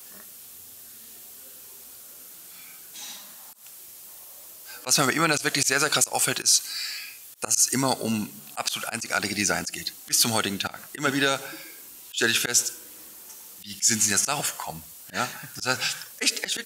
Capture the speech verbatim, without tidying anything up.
Was mir bei Ibanez wirklich sehr, sehr krass auffällt, ist, dass es immer um absolut einzigartige Designs geht. Bis zum heutigen Tag. Immer wieder stelle ich fest, wie sind Sie jetzt darauf gekommen? Ja? Das heißt, echt, echt